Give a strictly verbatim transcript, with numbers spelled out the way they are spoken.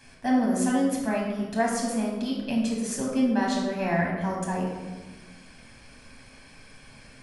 Then with a sudden spring, he thrust his hand deep into the silken mesh of her hair and held tight.